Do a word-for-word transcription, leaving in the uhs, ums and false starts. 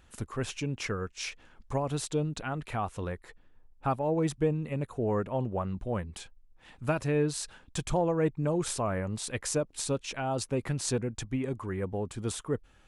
The Christian Church, Protestant and Catholic, have always been in accord on one point. That is, to tolerate no science except such as they considered to be agreeable to the Scripture.